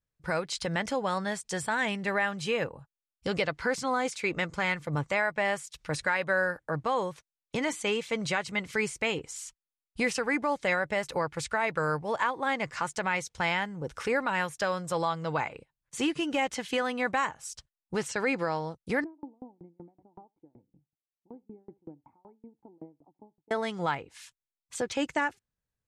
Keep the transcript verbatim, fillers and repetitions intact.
approach to mental wellness designed around you. You'll get a personalized treatment plan from a therapist, prescriber, or both in a safe and judgment-free space. Your Cerebral therapist or prescriber will outline a customized plan with clear milestones along the way, so you can get to feeling your best. With Cerebral, you're not alone in your mental health journey. We're here to empower you to live a fulfilling life. So take that